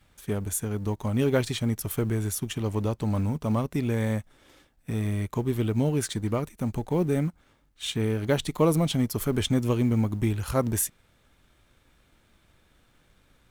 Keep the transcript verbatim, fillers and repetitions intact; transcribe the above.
להופיע בסרט דוקו. אני הרגשתי שאני צופה באיזה סוג של עבודת אומנות. אמרתי לקובי ולמוריס, כשדיברתי איתם פה קודם, שהרגשתי כל הזמן שאני צופה בשני דברים במקביל. אחד בס...